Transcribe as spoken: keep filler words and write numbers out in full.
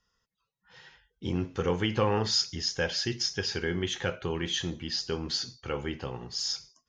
In Providence ist der Sitz des römisch-katholischen Bistums Providence.